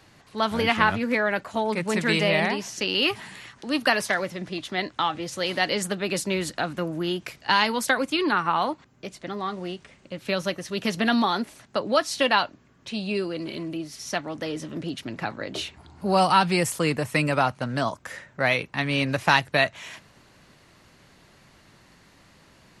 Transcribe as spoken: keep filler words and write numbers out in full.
Lovely Hi, to have Shana. you here on a cold Good winter day here. in D C We've got to start with impeachment, obviously. That is the biggest news of the week. I will start with you, Nahal. It's been a long week. It feels like this week has been a month. But what stood out to you in, in these several days of impeachment coverage? Well, obviously the thing about the milk, right? I mean, the fact that